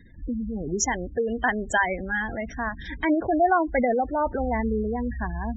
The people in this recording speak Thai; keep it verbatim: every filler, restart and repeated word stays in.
โอ้โหดิฉันตื่นตันใจมากเลยค่ะอันนี้คุณได้ลองไปเดินรอบๆโรงแรมดูหรือยังคะ